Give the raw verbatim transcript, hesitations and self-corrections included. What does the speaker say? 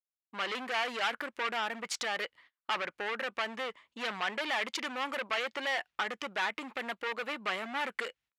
Malinga yorker போட ஆரம்பிச்சிட்டாரு. அவர் போடுற பந்து என் மண்டையில அடிச்சிடுமோங்கிற பயத்துல அடுத்து பேட்டிங் பண்ண போகவே பயமா இருக்கு.